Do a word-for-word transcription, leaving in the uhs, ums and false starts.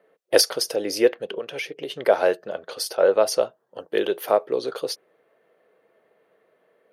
Es kristallisiert mit unterschiedlichen Gehalten an Kristallwasser und bildet farblose Kristalle.